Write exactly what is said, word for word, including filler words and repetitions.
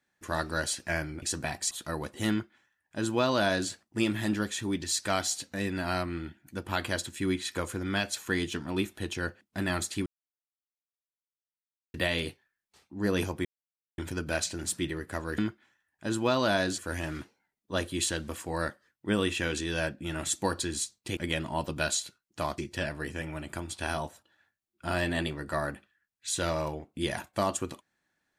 progress and Alexa Backs are with him, as well as Liam Hendriks, who we discussed in um, the podcast a few weeks ago for the Mets, free agent relief pitcher, announced he was today, really hoping for the best and the speedy recovery, as well as for him, like you said before, really shows you that, you know, sports is taking, again, all the best thought to everything when it comes to health uh, in any regard. So, yeah, thoughts with